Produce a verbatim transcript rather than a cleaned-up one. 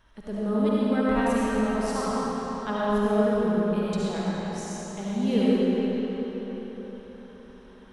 At the moment you are passing through the song, I will throw the room into darkness, and you